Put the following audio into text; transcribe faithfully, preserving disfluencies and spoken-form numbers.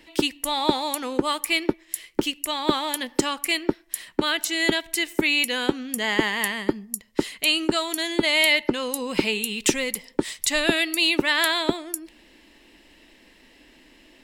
Keep on walking, keep on talking, marching up to freedom land. Ain't gonna let no hatred turn me round.